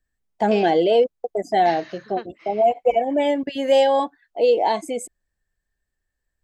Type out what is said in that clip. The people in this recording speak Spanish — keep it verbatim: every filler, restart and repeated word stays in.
tan Eh, maléfico, o sea, que con, con espiarme en video y así